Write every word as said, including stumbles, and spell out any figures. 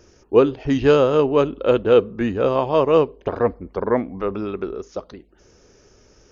والحياء والأدب يا عرب ترم ترم بالسقيم.